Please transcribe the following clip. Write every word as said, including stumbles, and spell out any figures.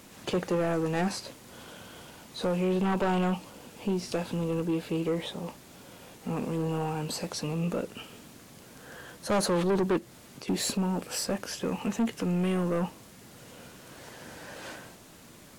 kicked it out of the nest. So here's an albino. He's definitely going to be a feeder, so I don't really know why I'm sexing him, but it's also a little bit too small to sex still. I think it's a male though.